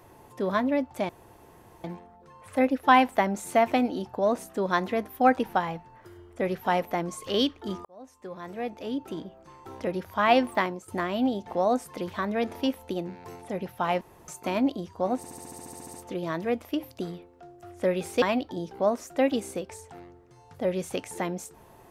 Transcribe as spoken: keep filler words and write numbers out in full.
two hundred ten. thirty-five times seven equals two hundred forty-five. thirty-five times eight equals two hundred eighty. thirty-five times nine equals three hundred fifteen. thirty-five times ten equals three hundred fifty. thirty-six equals thirty-six. thirty-six times